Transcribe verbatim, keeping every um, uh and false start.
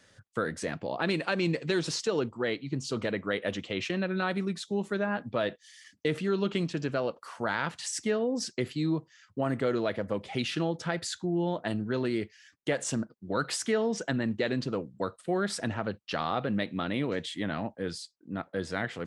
for example. I mean, I mean, there's a still a great, you can still get a great education at an Ivy League school for that. But if you're looking to develop craft skills, if you want to go to like a vocational type school and really get some work skills and then get into the workforce and have a job and make money, which, you know, is not, is actually